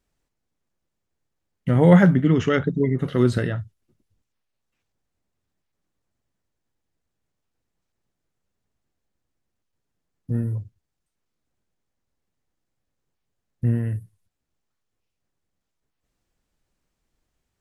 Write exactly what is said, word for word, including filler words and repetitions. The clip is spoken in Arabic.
يعني هو واحد بيجيله شويه كده كل فتره ويزهق يعني. مم. مم.